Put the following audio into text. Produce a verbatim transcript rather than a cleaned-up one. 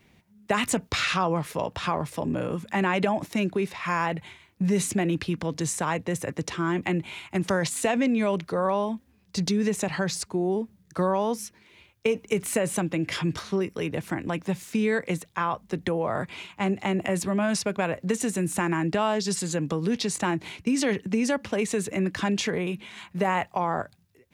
That's a powerful, powerful move. And I don't think we've had this many people decide this at the time. And and for a seven-year-old girl to do this at her school, girls, it it says something completely different. Like the fear is out the door. And and as Ramona spoke about it, this is in Sanandaj, this is in Baluchistan. These are these are places in the country that are